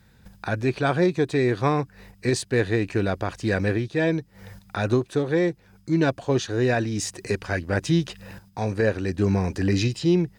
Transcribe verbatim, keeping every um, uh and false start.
a déclaré que Téhéran espérait que la partie américaine adopterait une approche réaliste et pragmatique envers les demandes légitimes